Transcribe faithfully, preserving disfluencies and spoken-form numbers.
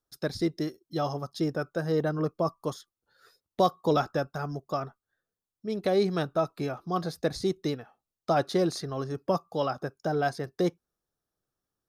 Manchester City jauhovat siitä, että heidän oli pakkos, pakko lähteä tähän mukaan. Minkä ihmeen takia Manchester Cityn tai Chelsean olisi pakko lähteä tällaiseen tekemään?